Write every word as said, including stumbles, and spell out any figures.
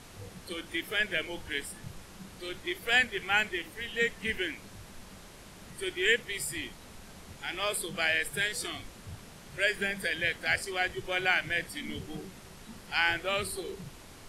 to defend democracy, to defend the mandate freely given to the A P C and also by extension President-elect Asiwaju Bola Ahmed Tinubu, and also